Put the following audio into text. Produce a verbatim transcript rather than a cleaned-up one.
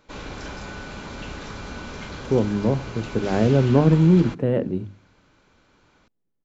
أطول نهر في العالم نهر النيل بتهيألي.